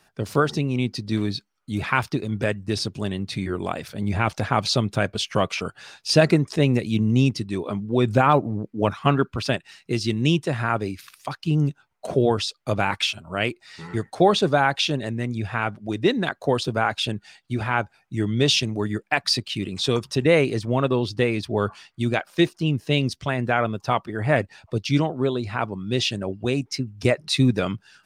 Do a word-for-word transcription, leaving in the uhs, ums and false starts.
the first thing you need to do is you have to embed discipline into your life, and you have to have some type of structure. Second thing that you need to do, and without one hundred percent, is you need to have a fucking course of action, right? Your course of action, and then you have within that course of action, you have your mission where you're executing. So if today is one of those days where you got fifteen things planned out on the top of your head, but you don't really have a mission, a way to get to them,